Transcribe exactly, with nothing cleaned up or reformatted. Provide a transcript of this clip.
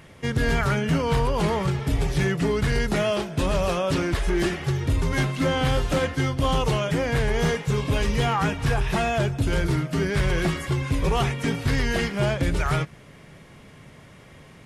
عيون جيبوا لي نظارتي مثل ما رأيت ضيعت حتى البيت رحت فيها انعم